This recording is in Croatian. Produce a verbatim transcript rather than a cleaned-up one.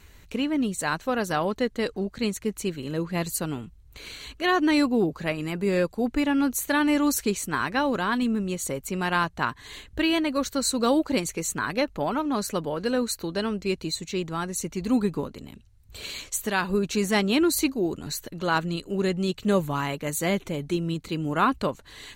prikrivenih zatvora za otete ukrajinske civile u Hersonu. Grad na jugu Ukrajine bio je okupiran od strane ruskih snaga u ranim mjesecima rata, prije nego što su ga ukrajinske snage ponovno oslobodile u studenom dvije tisuće dvadeset druge. godine. Strahujući za njenu sigurnost, glavni urednik Novaje gazete Dimitrij Muratov